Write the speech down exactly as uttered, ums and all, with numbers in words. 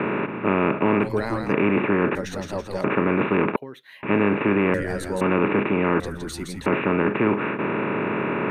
uh, on the ground, the eighty-three yard touchdown helped out tremendously, of course, and then through the air as well, another fifteen yards of receiving touchdown there too.